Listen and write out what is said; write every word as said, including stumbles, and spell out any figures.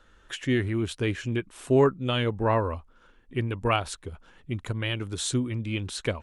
Next year, he was stationed at Fort Niobrara in Nebraska in command of the Sioux Indian Scouts.